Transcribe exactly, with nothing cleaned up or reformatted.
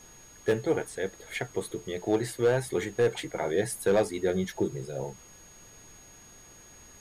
Tento recept však postupně kvůli své složité přípravě zcela z jídelníčku zmizel.